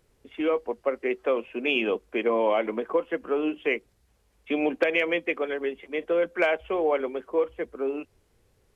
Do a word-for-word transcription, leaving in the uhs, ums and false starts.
por parte de Estados Unidos, pero a lo mejor se produce simultáneamente con el vencimiento del plazo, o a lo mejor se produce